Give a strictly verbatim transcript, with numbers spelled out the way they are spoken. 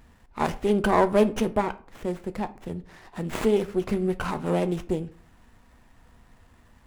I think I'll venture back, says the captain, and see if we can recover anything.